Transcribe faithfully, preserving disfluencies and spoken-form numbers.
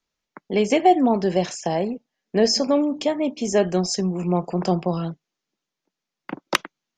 Les événements de Versailles ne sont donc qu'un épisode dans ce mouvement contemporain.